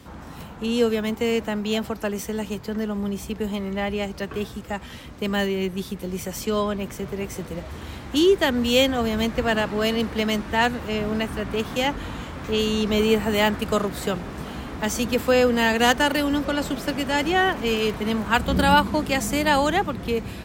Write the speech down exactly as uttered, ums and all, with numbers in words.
Y obviamente también fortalecer la gestión de los municipios en el área estratégica, temas de digitalización, etcétera, etcétera. Y también obviamente para poder implementar eh, una estrategia y medidas de anticorrupción. Así que fue una grata reunión con la subsecretaria. Eh, tenemos harto trabajo que hacer ahora porque